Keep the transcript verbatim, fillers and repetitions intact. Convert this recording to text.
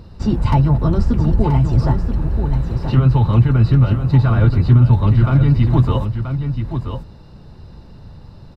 即采用俄罗斯卢布来结算。新闻纵横追问新闻，接下来有请新闻纵横值班编辑负责。值班编辑负责。